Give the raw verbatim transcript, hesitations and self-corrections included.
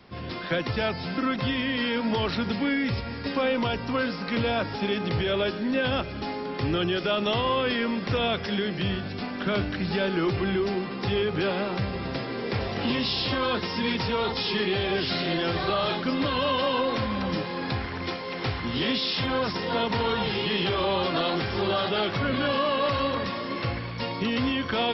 Хотят другие, может быть, поймать твой взгляд средь бела дня, но не дано им так любить, как я люблю тебя. Еще цветет черешня за окном, еще с тобой ее нам сладок мед, и никак